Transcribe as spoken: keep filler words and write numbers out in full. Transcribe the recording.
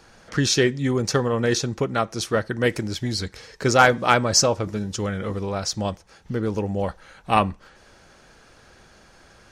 Appreciate you and Terminal Nation putting out this record, making this music, because I I myself have been enjoying it over the last month, maybe a little more. Um,